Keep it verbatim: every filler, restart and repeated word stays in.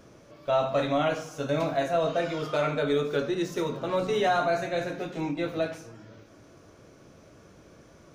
का परिमाण सदैव ऐसा होता है कि उस कारण का विरोध करती है जिससे उत्पन्न होती है, या आप ऐसे कह सकते हो चुंबकीय फ्लक्स